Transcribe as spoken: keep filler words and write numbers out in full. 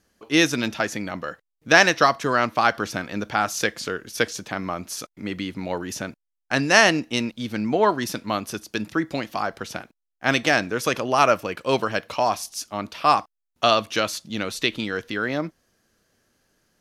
is an enticing number. Then it dropped to around five percent in the past six or six to ten months, maybe even more recent. And then in even more recent months, it's been three point five percent. And again, there's like a lot of like overhead costs on top of just, you know, staking your Ethereum.